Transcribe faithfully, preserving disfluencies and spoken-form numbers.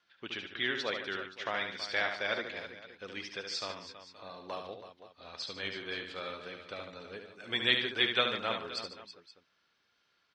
which it appears like they're trying to staff that again, at least at some uh, level. Uh, so maybe they've uh, they've done the. They, I mean, they they've done the numbers. And,